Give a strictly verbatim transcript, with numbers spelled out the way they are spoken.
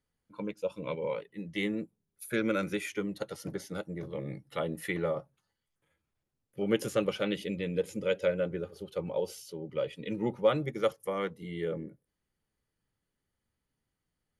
Comic-Sachen, aber in den Filmen an sich stimmt, hat das ein bisschen, hatten die so einen kleinen Fehler, womit sie es dann wahrscheinlich in den letzten drei Teilen dann wieder versucht haben auszugleichen. In Rogue One, wie gesagt, war die ähm,